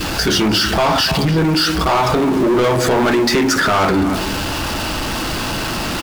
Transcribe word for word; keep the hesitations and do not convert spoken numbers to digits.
zwischen Sprachstilen, Sprachen oder Formalitätsgraden.